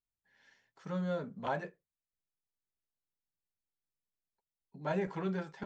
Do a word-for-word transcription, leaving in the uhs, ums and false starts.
그러면 만약, 만약 그런 데서